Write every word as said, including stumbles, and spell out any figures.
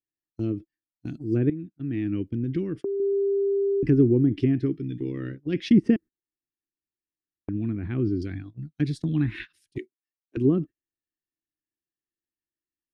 of uh, letting a man open the door because a woman can't open the door. Like she said, in one of the houses I own, I just don't want to have to. I'd love